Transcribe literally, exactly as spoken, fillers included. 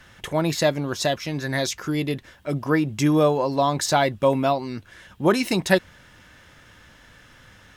twenty-seven receptions and has created a great duo alongside Bo Melton. What do you think Tyson